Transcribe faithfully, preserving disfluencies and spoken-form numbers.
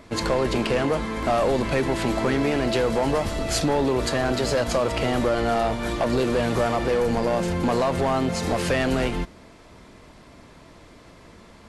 It's college in Canberra. Uh, all the people from Queanbeyan and Jerrabomberra, small little town just outside of Canberra, and uh, I've lived there and grown up there all my life. My loved ones, my family.